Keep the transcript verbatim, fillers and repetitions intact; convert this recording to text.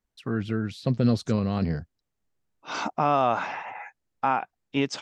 or is there something else going on here? Uh, uh it's